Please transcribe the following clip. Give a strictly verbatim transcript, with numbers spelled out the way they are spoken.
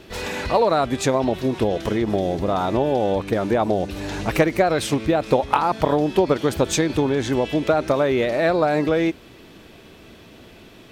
Allora, dicevamo appunto primo brano che andiamo a caricare sul piatto A pronto per questa centounesima puntata. Lei è Elle Langley.